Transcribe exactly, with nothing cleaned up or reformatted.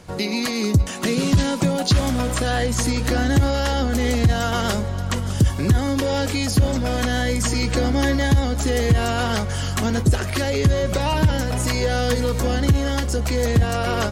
Inavyochomotaisika nawaonea, naomba kisomo nahisi kama naotea, wanataka iwe bahati yao ilo pwani natokea.